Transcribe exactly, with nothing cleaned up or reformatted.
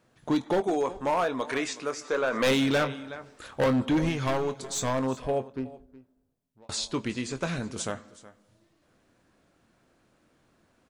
kuid kogu maailma kristlastele meile on tühihaud saanud hoopis vastupidise tähenduse.